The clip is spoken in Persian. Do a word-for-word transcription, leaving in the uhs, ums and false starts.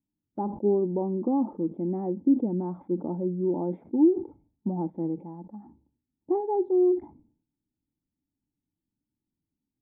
و قربانگاه رو که نزدیک مخفیگاه یوآش بود محاصره کردند. بعد از اون